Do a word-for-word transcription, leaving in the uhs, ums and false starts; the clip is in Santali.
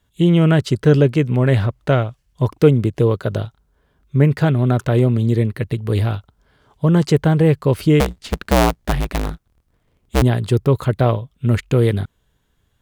ᱤᱧ ᱚᱱᱟ ᱪᱤᱛᱟᱹᱨ ᱞᱟᱹᱜᱤᱫ ᱢᱚᱬᱮ ᱦᱟᱯᱛᱟ ᱚᱠᱛᱚᱧ ᱵᱤᱛᱟᱹᱣ ᱟᱠᱟᱫᱟ, ᱢᱮᱱᱠᱷᱟᱱ ᱚᱱᱟ ᱛᱟᱭᱚᱢ ᱤᱧᱨᱮᱱ ᱠᱟᱹᱴᱤᱡ ᱵᱚᱭᱦᱟ ᱚᱱᱟ ᱪᱮᱛᱟᱱ ᱨᱮ ᱠᱚᱯᱷᱤᱭ ᱪᱷᱤᱴᱠᱟᱹᱣᱟᱫ ᱛᱟᱦᱮᱠᱟᱱᱟ ᱾ ᱤᱧᱟᱜ ᱡᱚᱛᱚ ᱠᱷᱟᱴᱟᱣ ᱱᱚᱥᱴᱚᱭᱮᱱᱟ ᱾